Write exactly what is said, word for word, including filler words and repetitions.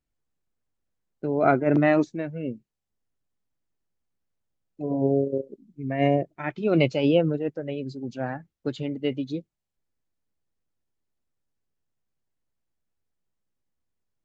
तो अगर मैं उसमें हूँ तो मैं आठ ही होने चाहिए, मुझे तो नहीं सूझ रहा है, कुछ हिंट दे दीजिए।